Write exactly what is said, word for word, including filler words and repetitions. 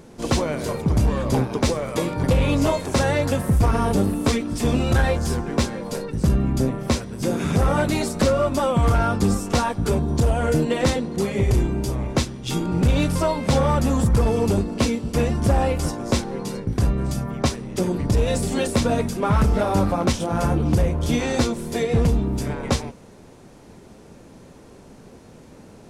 The world, the world, the world. Ain't no thing to find a freak tonight. The honeys come around just like a turning wheel. You need someone who's gonna keep it tight. Don't disrespect my love, I'm trying to make you feel